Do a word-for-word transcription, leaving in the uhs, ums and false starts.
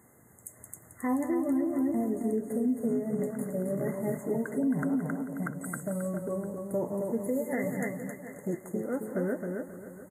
Hi everyone, as you can hear, Michaela has woken up, and so we'll go over there and take care of her.